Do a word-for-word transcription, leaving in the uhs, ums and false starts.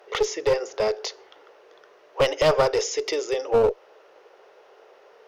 precedence that whenever the citizen or